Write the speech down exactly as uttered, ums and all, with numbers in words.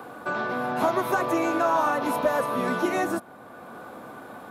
I'm reflecting on these past few years.